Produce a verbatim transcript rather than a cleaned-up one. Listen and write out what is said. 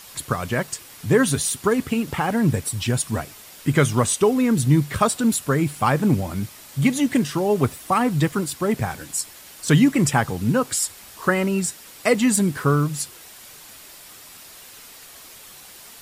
project, there's a spray paint pattern that's just right. Because Rust-Oleum's new Custom Spray five in one gives you control with five different spray patterns, so you can tackle nooks, crannies, edges, and curves